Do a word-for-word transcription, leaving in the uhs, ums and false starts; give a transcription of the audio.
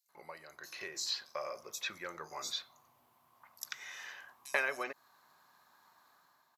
well, my younger kids, uh, the two younger ones. And I went